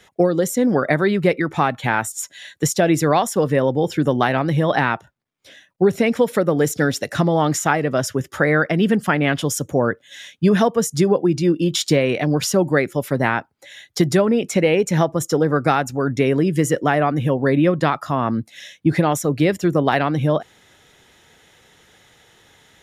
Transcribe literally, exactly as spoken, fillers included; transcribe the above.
or listen wherever you get your podcasts. The studies are also available through the Light on the Hill app. We're thankful for the listeners that come alongside of us with prayer and even financial support. You help us do what we do each day, and we're so grateful for that. To donate today to help us deliver God's word daily, visit light on the hill radio dot com. You can also give through the Light on the Hill